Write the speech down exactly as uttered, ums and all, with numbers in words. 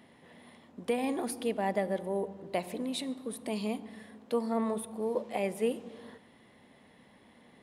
then उसके बाद अगर वो डेफिनेशन पूछते हैं तो हम उसको एज ए